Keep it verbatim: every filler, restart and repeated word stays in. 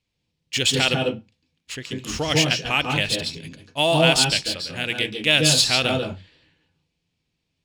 just, just how to freaking crush, crush at podcasting, podcasting. Like all, all aspects, aspects of it, how to get guests, guests how to